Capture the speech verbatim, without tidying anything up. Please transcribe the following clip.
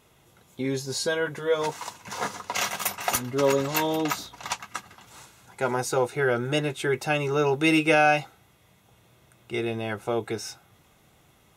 use the center drill and drilling holes. I got myself here a miniature tiny little bitty guy. Get in there, focus.